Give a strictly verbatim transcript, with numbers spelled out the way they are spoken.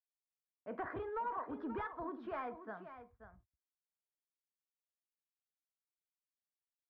Это хреново у тебя получается.